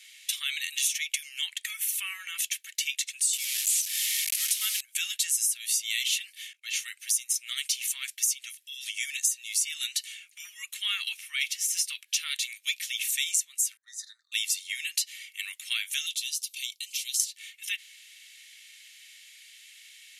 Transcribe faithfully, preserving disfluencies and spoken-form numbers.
retirement industry do not go far enough to protect consumers. The Retirement Villages Association, which represents ninety-five percent of all units in New Zealand, will require operators to stop charging weekly fees once a resident leaves a unit and require villagers to pay interest if they...